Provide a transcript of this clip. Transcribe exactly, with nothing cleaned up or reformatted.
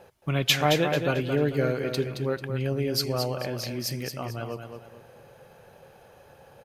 When I tried it about a year ago, it didn't work nearly as well as using it on my local